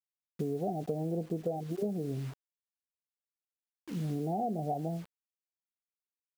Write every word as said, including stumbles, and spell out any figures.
Y bueno, tengo un grupito de amigos y, y nada, nos vamos